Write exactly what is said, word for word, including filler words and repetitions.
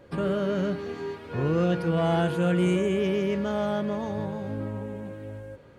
Oh toi jolie maman,